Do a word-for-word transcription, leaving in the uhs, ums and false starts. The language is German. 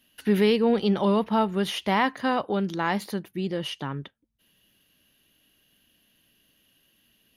Die Bewegung in Europa wird stärker und leistet Widerstand.